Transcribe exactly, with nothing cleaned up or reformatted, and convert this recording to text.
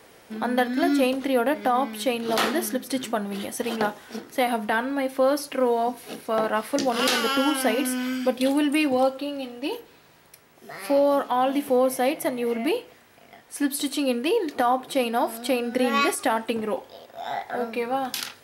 அந்த இடத்துல chain three ஓட top chainல வந்து slip stitch பண்ணுவீங்க சரிங்களா so I have done my first row of uh, ruffle only on the two sides but you will be working in the four all the four sides and you will be slip stitching in the top chain of chain three in the starting row okay va